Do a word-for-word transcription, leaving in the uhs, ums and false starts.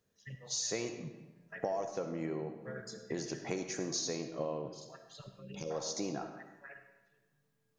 Saint Bartholomew is the patron saint of Palestina.